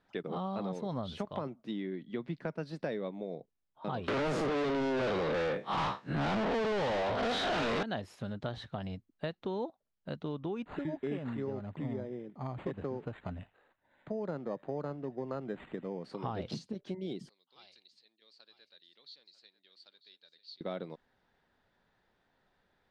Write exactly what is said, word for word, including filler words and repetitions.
けど、あああ、そうの、ショパなんですか。ンっていう呼び方自体はもう、あの、フはい。ランス語読みになるので、あ、なるほど。確か読めに、ないですよね、確かに。えっと、えっと、ドイツ語圏ではなく、うん。エチオピアへ、あ、そえっうですね、と、確かね。ポーランドはポーランド語なんですけど、そのは歴い。史的にそのドイツに占領されてたり、ロシアに占領されていた歴史があるの